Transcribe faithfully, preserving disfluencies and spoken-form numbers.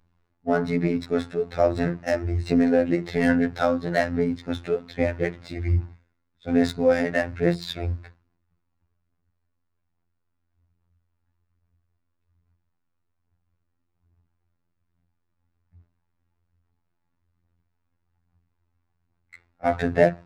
one G B equals to one thousand M B. Similarly, three hundred thousand M B equals to three hundred G B. So let's go ahead and press shrink. After that,